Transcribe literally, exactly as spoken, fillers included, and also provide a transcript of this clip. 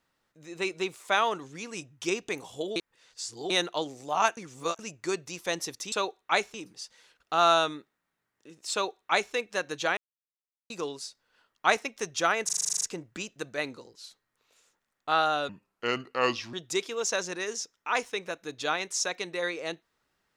they they've found really gaping holes in a lot of really good defensive teams. So I teams. Um, so I think that the Giants, Eagles, I think the Giants can beat the Bengals. Uh, and as ridiculous as it is, I think that the Giants secondary and